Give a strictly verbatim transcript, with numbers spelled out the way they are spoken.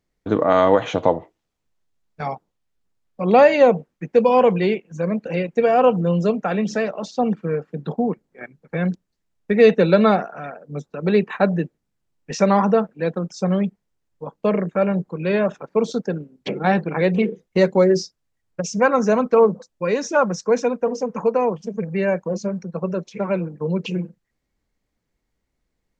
بتبقى وحشه طبعا. اه والله هي بتبقى اقرب لايه، زي ما انت، هي بتبقى اقرب لنظام تعليم سيء اصلا في في الدخول، يعني انت فاهم فكره اللي انا آه، مستقبلي يتحدد بسنه واحده اللي هي ثالثه ثانوي، واختار فعلا الكليه، ففرصه المعاهد والحاجات دي هي كويس. بس فعلا زي ما انت قلت كويسه، بس كويسه ان انت مثلا تاخدها وتسافر بيها، كويسه ان انت تاخدها تشتغل ريموتلي.